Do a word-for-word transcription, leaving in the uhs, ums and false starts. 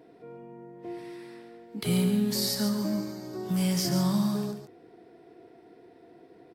đêm sâu nghe gió